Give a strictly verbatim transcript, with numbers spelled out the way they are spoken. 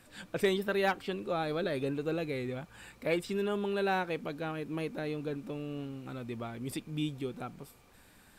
Pasensya sa reaction ko, ay wala eh, ganito talaga eh, di ba? Kahit sino namang lalaki, pag may tayong gantong, ano, di ba, music video, tapos